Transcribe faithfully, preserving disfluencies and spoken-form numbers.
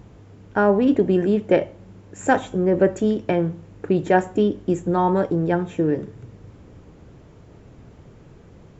are we to believe that such naivety and prejudice is normal in young children